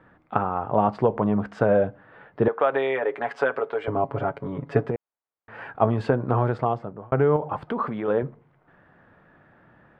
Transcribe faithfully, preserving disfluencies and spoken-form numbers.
A Láclo po něm chce ty doklady, Rick nechce, protože má pořádní city. A oni se nahoře s Láclem dohadují a v tu chvíli